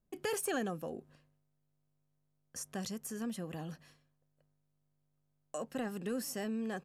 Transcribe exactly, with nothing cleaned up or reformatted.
Tersilinovou. Stařec zamžoural. Opravdu jsem na